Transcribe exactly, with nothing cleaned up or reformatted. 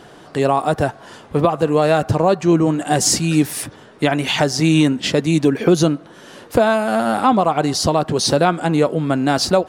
قراءته. وفي بعض الروايات رجل أسيف، يعني حزين شديد الحزن، فأمر عليه الصلاة والسلام أن يؤم الناس. لو